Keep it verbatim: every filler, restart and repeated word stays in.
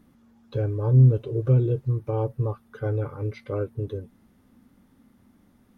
Der Mann mit Oberlippenbart macht keine Anstalten, den